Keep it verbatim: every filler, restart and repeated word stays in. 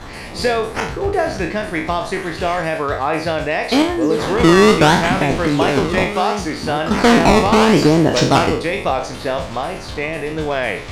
So, who does the country pop superstar have her eyes on next? Well, it's rumored she's pounding for Michael J. Fox's son, Michael J. Fox himself might stand in the way.